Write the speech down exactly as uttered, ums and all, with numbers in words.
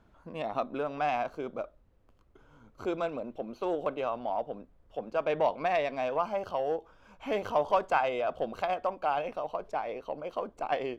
เนี่ยครับเรื่องแม่คือแบบคือมันเหมือนผมสู้คนเดียวหมอผมผมจะไปบอกแม่ยังไงว่าให้เขาให้เขาเข้าใจอ่ะผมแค่ต้องการให้เขาเข้าใจเขาไม่เข้าใจ